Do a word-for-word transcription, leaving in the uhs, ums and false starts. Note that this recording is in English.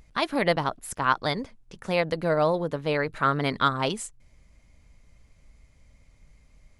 "I've heard about Scotland," declared the girl with the very prominent eyes.